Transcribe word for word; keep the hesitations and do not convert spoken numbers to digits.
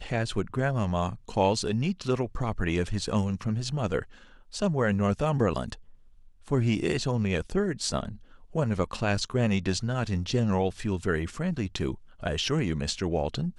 has what Grandmama calls a neat little property of his own from his mother, somewhere in Northumberland. For he is only a third son, one of a class Granny does not in general feel very friendly to, I assure you, Mister Walton.